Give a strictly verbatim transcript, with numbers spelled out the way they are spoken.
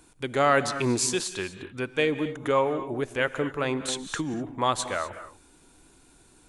The guards insisted that they would go with their complaints to Moscow.